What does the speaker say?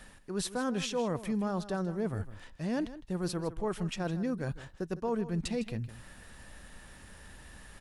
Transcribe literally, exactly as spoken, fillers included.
It was found ashore a few miles down the river, and there was a report from Chattanooga that the boat had been taken.